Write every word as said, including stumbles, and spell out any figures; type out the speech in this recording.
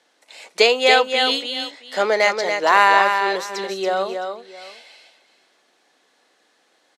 Danielle, Danielle B, B coming at you live from the studio. studio.